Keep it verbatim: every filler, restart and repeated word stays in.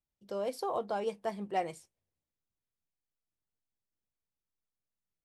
y todo eso, o todavía estás en planes?